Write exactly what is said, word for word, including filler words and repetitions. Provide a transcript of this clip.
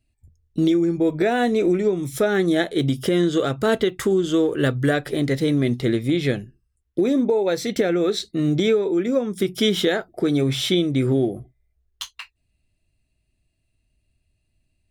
Ni wimbo gani uliomfanya Eddy Kenzo apate tuzo la Black Entertainment Television? Wimbo wa City Hallos ndio uliomfikisha kwenye ushindi huu.